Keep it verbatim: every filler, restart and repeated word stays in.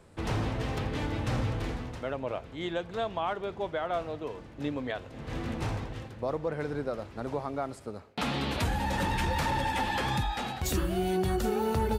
Madam ಅವರ ಈ ಲಗ್ನ ಮಾಡಬೇಕೋ ಬೇಡ ಅನ್ನೋದು ನಿಮ್ಮ ಮ್ಯಾಲ. ಬರೋಬ್ಬರ್ ಹೇಳಿದ್ರಿ ದಾದಾ, ನನಗೂ ಹಂಗ ಅನಿಸ್ತದ.